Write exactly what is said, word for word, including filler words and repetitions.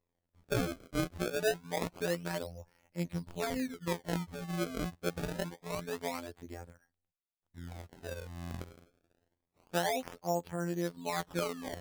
So, we put it in Mustang Metal and complained that M T V released the band on Nirvana together. Thanks, Alternative Marco.